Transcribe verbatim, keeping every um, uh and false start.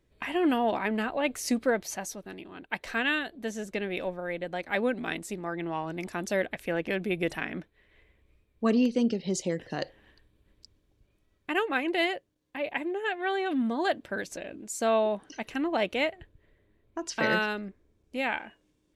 I don't know. I'm not like super obsessed with anyone. I kind of, this is going to be overrated. Like I wouldn't mind seeing Morgan Wallen in concert. I feel like it would be a good time. What do you think of his haircut? I don't mind it. I, I'm not really a mullet person, so I kind of like it. That's fair. Um, yeah.